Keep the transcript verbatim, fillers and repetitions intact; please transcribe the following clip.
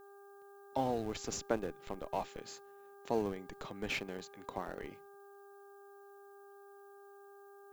All were suspended from the office following the Commissioner's inquiry.